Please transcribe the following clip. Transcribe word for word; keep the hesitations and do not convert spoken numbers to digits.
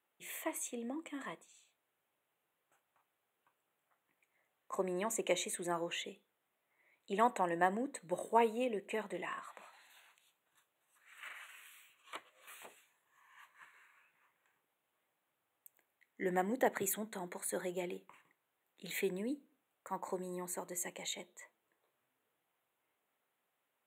facilement qu'un radis. Cro-Mignon s'est caché sous un rocher. Il entend le mammouth broyer le cœur de l'arbre. Le mammouth a pris son temps pour se régaler. Il fait nuit quand Cro-Mignon sort de sa cachette.